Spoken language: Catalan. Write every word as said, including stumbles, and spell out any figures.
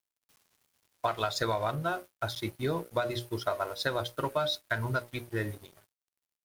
Per la seva banda, Escipió va disposar de les seves tropes en una triple línia.